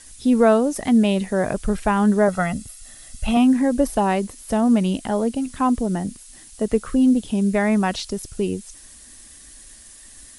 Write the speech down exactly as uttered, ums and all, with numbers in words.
He rose and made her a profound reverence, paying her besides so many elegant compliments that the queen became very much displeased.